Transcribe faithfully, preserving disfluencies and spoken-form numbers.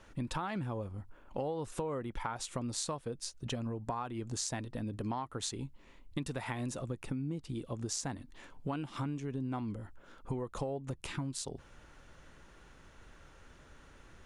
In time, however, all authority passed from the Soviets, the general body of the Senate and the democracy, into the hands of a committee of the Senate, one hundred in number, who were called the Council.